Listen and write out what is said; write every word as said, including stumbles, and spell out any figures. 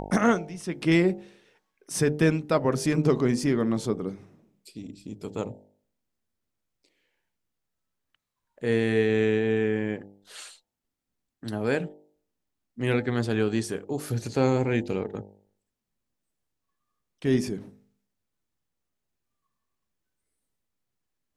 dice que setenta por ciento coincide con nosotros. Sí, sí, total. Eh, a ver. Mira el que me salió. Dice, uff, este está rarito, la verdad. ¿Qué dice?